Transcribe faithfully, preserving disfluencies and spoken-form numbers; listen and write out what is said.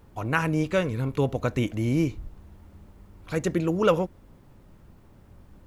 ก่อนหน้านี้ก็ยังทำตัวปกติดีใครจะไปรู้เราเขา